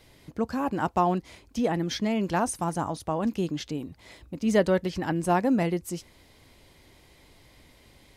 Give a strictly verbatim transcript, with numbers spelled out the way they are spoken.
Blockaden abbauen, die einem schnellen Glasfaserausbau entgegenstehen. Mit dieser deutlichen Ansage meldet sich